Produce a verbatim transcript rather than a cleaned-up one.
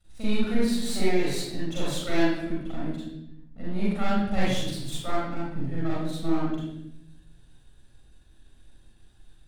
The increase of serious and just ground complaint. A new kind of patients had sprung up in her mother's mind.